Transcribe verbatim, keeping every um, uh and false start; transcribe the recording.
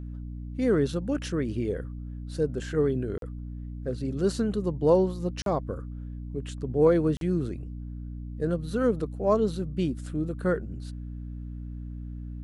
"Here is a butchery here," said the Chourineur, as he listened to the blows of the chopper which the boy was using, and observed the quarters of beef through the curtains.